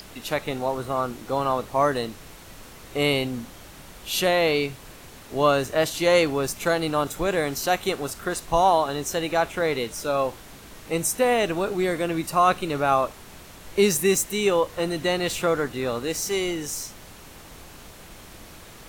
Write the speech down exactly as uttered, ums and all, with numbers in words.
to check in what was on going on with Harden, and Shea was S G A was trending on Twitter, and second was Chris Paul, and it said he got traded. So instead, what we are going to be talking about is this deal and the Dennis Schroeder deal. This is